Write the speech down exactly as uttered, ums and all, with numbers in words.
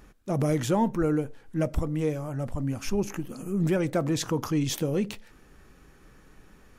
Ah bah exemple, le, la, première, la première chose, une véritable escroquerie historique,